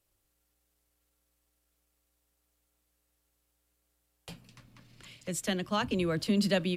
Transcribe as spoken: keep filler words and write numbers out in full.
It's ten o'clock and you are tuned to W